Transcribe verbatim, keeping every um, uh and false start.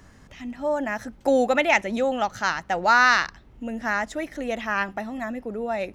ทันโทษนะคือกูก็ไม่ได้อยากจะยุ่งหรอกค่ะแต่ว่ามึงคะช่วยเคลียร์ทางไปห้องน้ำให้กูด้วย